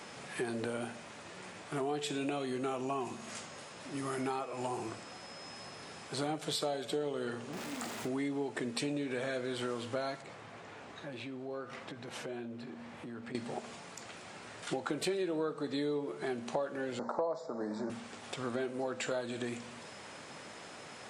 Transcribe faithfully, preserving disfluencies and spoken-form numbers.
And, uh, and I want you to know you're not alone. You are not alone. As I emphasized earlier, we will continue to have Israel's back as you work to defend your people. We'll continue to work with you and partners across the region to prevent more tragedy